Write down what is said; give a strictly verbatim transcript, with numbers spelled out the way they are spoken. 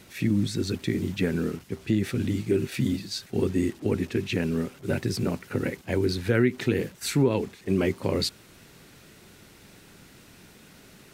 refused as Attorney General to pay for legal fees for the Auditor General. That is not correct. I was very clear throughout in my correspondence.